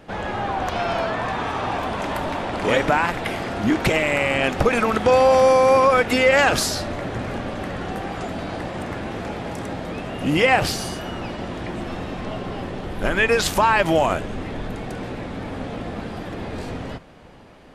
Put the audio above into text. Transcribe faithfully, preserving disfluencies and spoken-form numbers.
Way back. You can put it on the board. Yes. Yes. And it is five one.